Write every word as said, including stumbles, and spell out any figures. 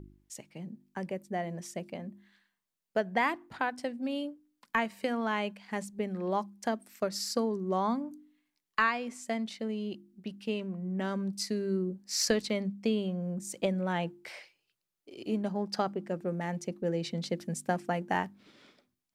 second. I'll get to that in a second. But that part of me, I feel like has been locked up for so long. I essentially became numb to certain things in like in the whole topic of romantic relationships and stuff like that.